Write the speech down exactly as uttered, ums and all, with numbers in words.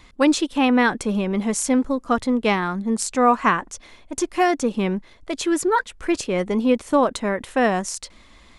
When she came out to him in her simple cotton gown and straw hat, it occurred to him that she was much prettier than he had thought her at first.